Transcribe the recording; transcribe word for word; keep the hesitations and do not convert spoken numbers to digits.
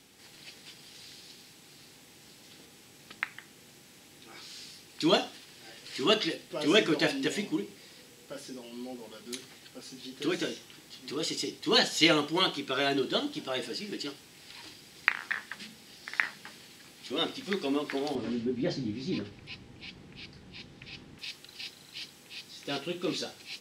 Tu vois, tu vois que, tu vois que t'as fait couler. Passer énormément dans la deux, passer de vitesse. Tu vois, tu vois, c'est, tu vois, c'est un point qui paraît anodin, qui paraît facile, mais tiens. Tu vois un petit peu comment, comment le billard c'est difficile. C'était un truc comme ça.